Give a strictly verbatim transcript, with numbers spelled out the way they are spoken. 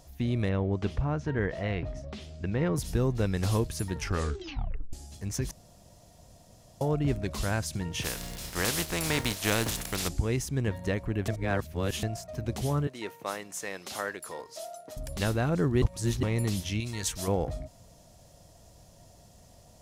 female will deposit her eggs. The males build them in hopes of a trophy. And six, quality of the craftsmanship. For everything may be judged from the placement of decorative garflushins to the quantity of fine sand particles. Now the outer ridge play an ingenious role.